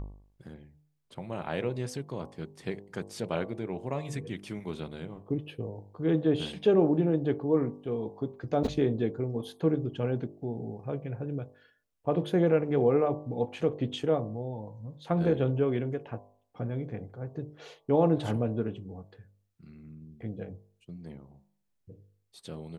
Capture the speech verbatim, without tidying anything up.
네. 정말 아이러니했을 것 같아요. 제, 그러니까 진짜 말 그대로 호랑이 새끼를 키운 거잖아요. 그렇죠. 그게 이제 네. 실제로 우리는 이제 그걸 저 그 그 당시에 이제 그런 거 스토리도 전해 듣고 하긴 하지만 바둑 세계라는 게 월락 뭐 엎치락 뒤치락 뭐 상대 네. 전적 이런 게 다 반영이 되니까 하여튼 영화는 잘 그쵸. 만들어진 것 같아요. 음, 굉장히. 좋네요. 진짜 오늘